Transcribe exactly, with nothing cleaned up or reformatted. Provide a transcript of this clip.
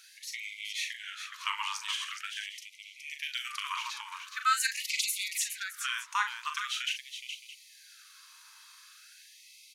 Chyba za krótki czas nie chcę. Tak, dlatego przyszli.